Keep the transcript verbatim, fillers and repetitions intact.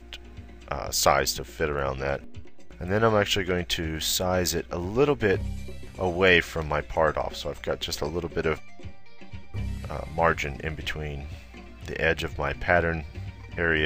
uh, size to fit around that. And then I'm actually going to size it a little bit away from my part off, so I've got just a little bit of uh, margin in between the edge of my pattern area